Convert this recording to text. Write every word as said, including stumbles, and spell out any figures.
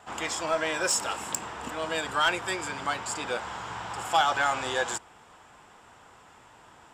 in case you don't have any of this stuff. If you don't have any of the grinding things, then you might just need to, to file down the edges.